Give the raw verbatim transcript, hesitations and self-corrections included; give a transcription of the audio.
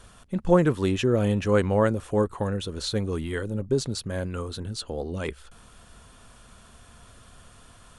In point of leisure, I enjoy more in the four corners of a single year than a businessman knows in his whole life.